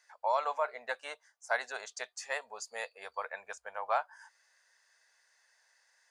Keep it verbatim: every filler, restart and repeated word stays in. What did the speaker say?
All over India की सारी जो स्टेट है वो इसमें यहाँ पर एंगेजमेंट होगा।